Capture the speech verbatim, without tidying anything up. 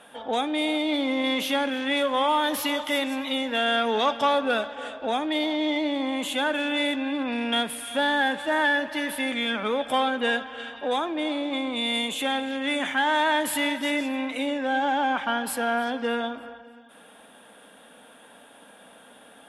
ومن شر غاسق إذا وقب ومن شر النفاثات في العقد ومن شر حاسد إذا حسد.